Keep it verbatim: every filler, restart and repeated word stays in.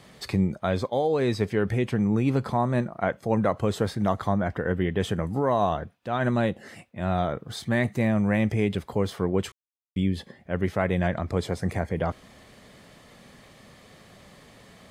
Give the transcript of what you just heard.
Can, as always, if you're a patron, leave a comment at forum dot post wrestling dot com after every edition of Raw, Dynamite, uh, SmackDown, Rampage, of course, for which we use every Friday night on post wrestling cafe dot com.